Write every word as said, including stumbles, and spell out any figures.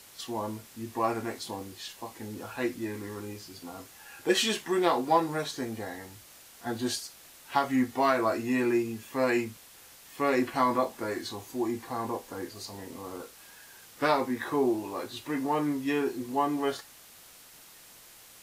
this one, you buy the next one. You fucking, I hate yearly releases, man. They should just bring out one wrestling game and just have you buy like yearly thirty pound updates or forty pound updates or something like that. That would be cool. Like, just bring one year, one rest.